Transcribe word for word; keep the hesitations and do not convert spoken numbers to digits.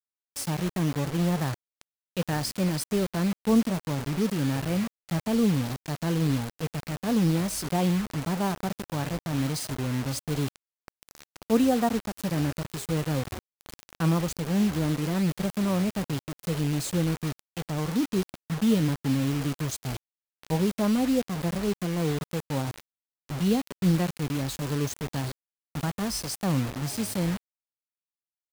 sarritan gordina da. Eta azken asteotan kontrakoa dirudion arren, Katalunia, Katalunia eta Kataluniaz gain bada aparteko arreta merezi duen besterik. Hori aldarrikatzera natorkizue gaur. Hamabost egun joan dira mikrofono honetatik hitz egin nizionetik eta ordutik bi emakume hil dituzte. Hogeita hamabi eta berrogeita lau urtekoak. Biak indarkeria odolustuta. Bataz ez da on bizi zen